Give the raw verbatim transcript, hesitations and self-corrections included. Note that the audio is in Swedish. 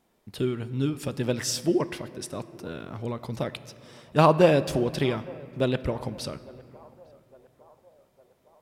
tur nu, för att det är väldigt svårt faktiskt att eh, hålla kontakt. Jag hade två, tre väldigt bra kompisar.